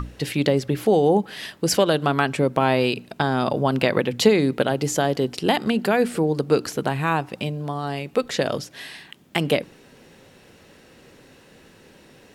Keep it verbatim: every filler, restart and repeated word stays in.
a few days before was followed my mantra by uh, one, get rid of two. But I decided, let me go through all the books that I have in my bookshelves and get